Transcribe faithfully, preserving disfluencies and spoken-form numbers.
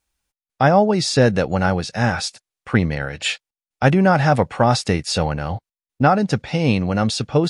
I always said that when I was asked, pre-marriage, I do not have a prostate, so I know, not into pain when I'm supposed